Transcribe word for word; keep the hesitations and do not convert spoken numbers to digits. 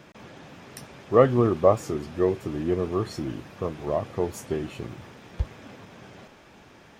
Regular buses go to the university from Rocco station.